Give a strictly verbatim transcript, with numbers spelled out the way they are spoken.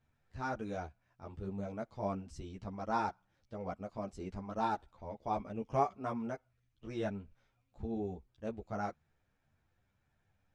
ท่าเรืออำเภอเมืองนครศรีธรรมราชจังหวัดนครศรีธรรมราชขอความอนุเคราะห์นำนักเรียนครูและบุคลากร